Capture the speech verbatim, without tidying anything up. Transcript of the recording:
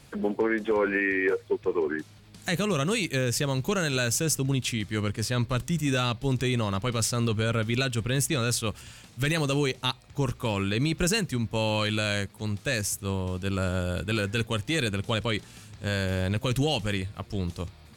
Buon pomeriggio agli ascoltatori. Ecco, allora noi eh, siamo ancora nel sesto municipio, perché siamo partiti da Ponte di Nona, poi passando per Villaggio Prenestino, adesso veniamo da voi a Corcolle. Mi presenti un po' il contesto del, del, del quartiere del quale poi, eh, nel quale tu operi, appunto?